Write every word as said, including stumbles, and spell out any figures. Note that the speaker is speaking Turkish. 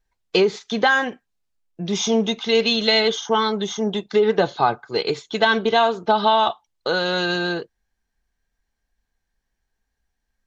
eskiden düşündükleriyle şu an düşündükleri de farklı. Eskiden biraz daha e,